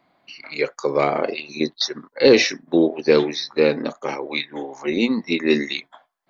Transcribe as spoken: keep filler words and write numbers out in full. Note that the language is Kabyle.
Yeqḍa, igezzem acebbub d awezlan aqehwi d ubrin d ilelli.